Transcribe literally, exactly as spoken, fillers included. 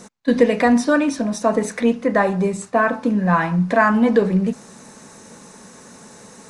Tutte le canzoni sono state scritte dai The Starting Line, tranne dove indicato.